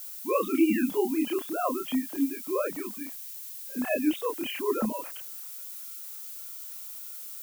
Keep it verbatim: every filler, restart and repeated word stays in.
Rosalie told me just now that she seen Nikolai guilty, and had yourself a short amount.